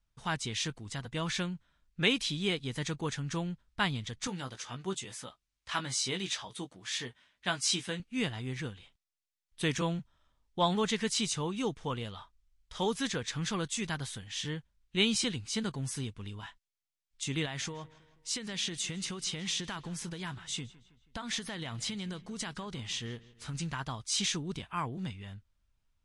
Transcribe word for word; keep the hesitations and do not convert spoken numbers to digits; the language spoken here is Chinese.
化解释股价的飙升，媒体业也在这过程中扮演着重要的传播角色，他们协力炒作股市，让气氛越来越热烈。最终，网络这颗气球又破裂了，投资者承受了巨大的损失，连一些领先的公司也不例外。举例来说，现在是全球前十大公司的亚马逊，当时在两千年的估价高点时曾经达到 七十五点二五美元，